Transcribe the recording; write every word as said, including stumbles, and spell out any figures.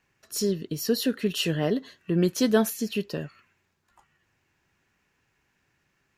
Active et socio-culturelle, le métier d'instituteur.